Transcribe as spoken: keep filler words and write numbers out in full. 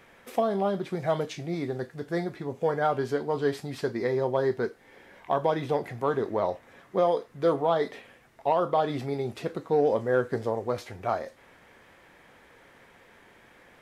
Fine line between how much you need, and the, the thing that people point out is that, well, Jason, you said the A L A, but our bodies don't convert it well. Well, they're right. Our bodies meaning typical Americans on a Western diet.